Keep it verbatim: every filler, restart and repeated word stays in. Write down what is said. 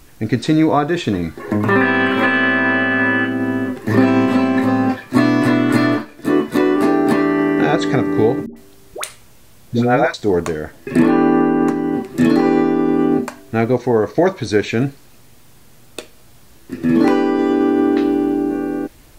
and continue auditioning. That's kind of cool. There's my last door there. Now go for a fourth position.